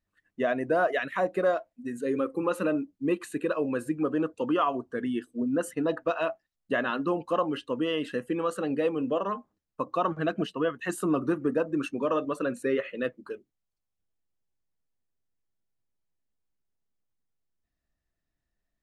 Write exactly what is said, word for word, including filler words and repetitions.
يعني ده يعني حاجه كده زي ما يكون مثلا ميكس كده او مزيج ما بين الطبيعه والتاريخ. والناس هناك بقى يعني عندهم كرم مش طبيعي، شايفيني مثلا جاي من بره، فالكرم هناك مش طبيعي، بتحس انك ضيف بجد مش مجرد مثلا سايح هناك وكده.